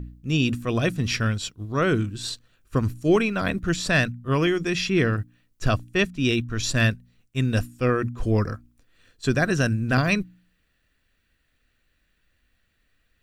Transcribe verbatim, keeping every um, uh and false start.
need for life insurance rose from forty-nine percent earlier this year to fifty-eight percent in the third quarter. So that is a nine